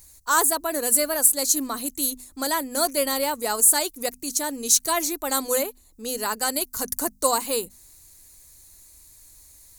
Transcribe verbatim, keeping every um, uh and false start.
आज आपण रजेवर असल्याची माहिती मला न देणाऱ्या व्यावसायिक व्यक्तीच्या निष्काळजीपणामुळे मी रागाने खदखदतो आहे.